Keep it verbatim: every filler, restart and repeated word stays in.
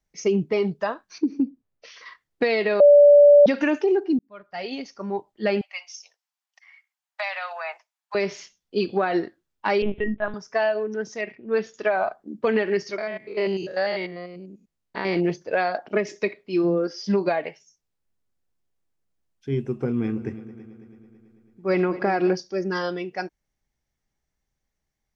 se intenta, pero yo creo que lo que importa ahí es como la intención. Pero bueno, pues igual ahí intentamos cada uno hacer nuestra, poner nuestro granito de arena en, en nuestros respectivos lugares. Sí, totalmente. Bueno, Carlos, pues nada, me encanta